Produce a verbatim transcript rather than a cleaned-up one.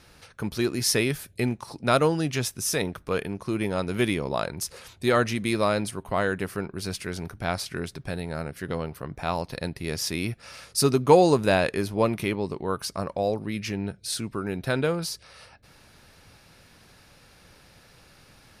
completely safe, inc- not only just the sink, but including on the video lines. The R G B lines require different resistors and capacitors depending on if you're going from P A L to N T S C. So the goal of that is one cable that works on all region Super Nintendos.